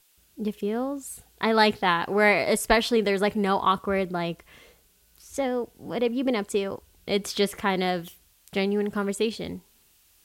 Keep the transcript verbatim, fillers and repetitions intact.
It feels, I like that, where especially there's like no awkward like, so what have you been up to? It's just kind of genuine conversation.